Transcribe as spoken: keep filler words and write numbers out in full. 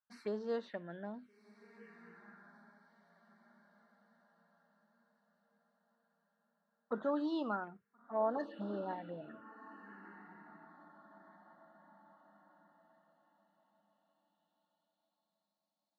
学些什么呢？哦，周易吗？哦，那挺厉害的呀。